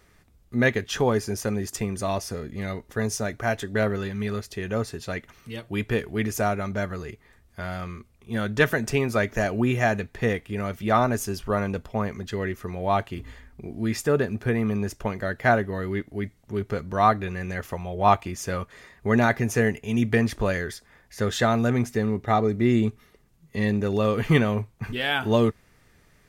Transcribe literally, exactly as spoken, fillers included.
make a choice in some of these teams also. You know, for instance, like Patrick Beverley and Milos Teodosic. Like, yep. we pick, we decided on Beverley. Um, you know, different teams like that, we had to pick. You know, if Giannis is running the point majority for Milwaukee, we still didn't put him in this point guard category. We we we put Brogdon in there for Milwaukee, so we're not considering any bench players. So Sean Livingston would probably be in the low, you know, yeah. low